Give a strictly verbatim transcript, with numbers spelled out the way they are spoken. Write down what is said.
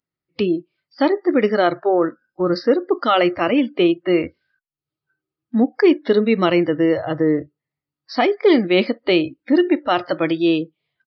சரித்து விடுகிறார் போல் ஒரு செருப்பு காலை தரையில் தேய்த்து முக்கை திரும்பி மறைந்தது. அது சைக்கிளின் வேகத்தை திரும்பி பார்த்தபடியே